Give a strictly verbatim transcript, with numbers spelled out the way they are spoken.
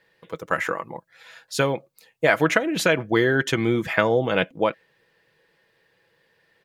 put the pressure on more. So yeah, if we're trying to decide where to move Helm and at what